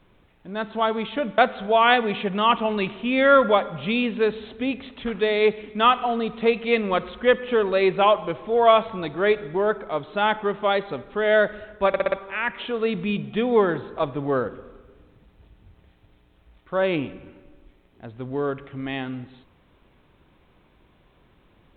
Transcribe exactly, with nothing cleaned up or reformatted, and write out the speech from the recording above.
And that's why we should. That's why we should not only hear what Jesus speaks today, not only take in what Scripture lays out before us in the great work of sacrifice, of prayer, but actually be doers of the Word. Praying as the Word commands